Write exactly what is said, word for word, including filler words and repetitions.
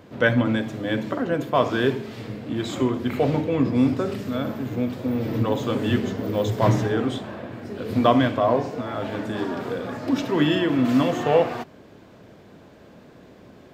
permanentemente para a gente fazer isso de forma conjunta, né, junto com os nossos amigos, com os nossos parceiros. É fundamental, né, a gente é, construir um, não só